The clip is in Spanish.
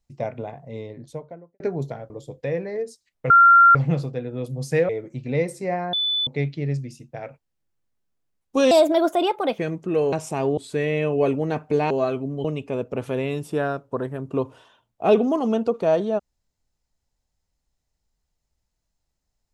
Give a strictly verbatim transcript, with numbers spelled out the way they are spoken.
visitar la, el Zócalo. ¿Qué te gusta? ¿Los hoteles? Los hoteles, los museos, eh, iglesias? ¿Qué quieres visitar? Pues me gustaría, por ejemplo, a un museo o alguna plaza o alguna única de preferencia, por ejemplo, algún monumento que haya